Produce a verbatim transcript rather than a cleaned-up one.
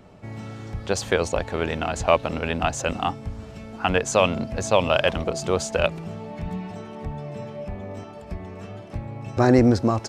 Just feels like a really nice hub and a really nice centre, and it's on it's on like Edinburgh's doorstep. My name is Martin